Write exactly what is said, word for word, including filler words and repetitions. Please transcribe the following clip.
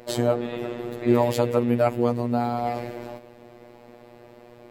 Y vamos a terminar jugando una